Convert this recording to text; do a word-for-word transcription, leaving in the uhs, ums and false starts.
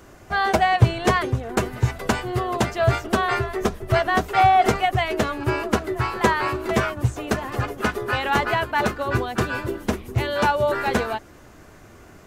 Más de mil años, muchos más, puede ser que tengamos la inmensidad, pero allá tal como aquí, en la boca lleva.